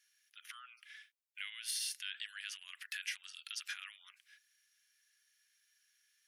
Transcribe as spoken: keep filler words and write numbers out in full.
that Vern knows that Imri has a lot of potential as a, as a Padawan.